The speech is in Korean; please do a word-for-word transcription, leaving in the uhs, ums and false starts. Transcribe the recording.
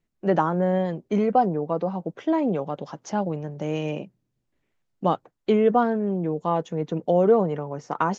근데 나는 일반 요가도 하고 플라잉 요가도 같이 하고 있는데 막 일반 요가 중에 좀 어려운 이런 거 있어.